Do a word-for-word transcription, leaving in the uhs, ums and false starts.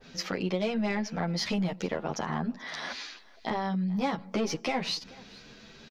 het voor iedereen werkt, maar misschien heb je er wat aan. Um, ja, deze kerst.